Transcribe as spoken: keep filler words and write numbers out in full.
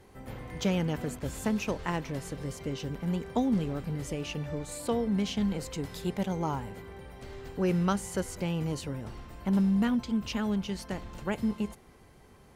J N F is the central address of this vision and the only organization whose sole mission is to keep it alive. We must sustain Israel and the mounting challenges that threaten its